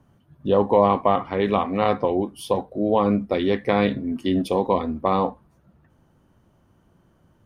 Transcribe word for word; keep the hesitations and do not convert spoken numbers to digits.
有個亞伯喺南丫島索罟灣第一街唔見左個銀包